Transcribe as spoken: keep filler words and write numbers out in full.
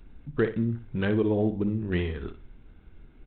Britain, noble Alban real.